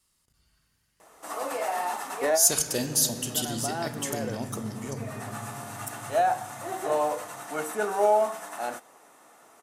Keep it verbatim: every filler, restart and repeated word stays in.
Certaines sont utilisées actuellement comme bureaux. Yeah, so we're still raw and